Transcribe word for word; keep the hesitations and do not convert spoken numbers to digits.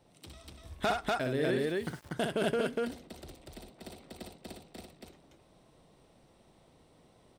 Ha, ha, erledigt.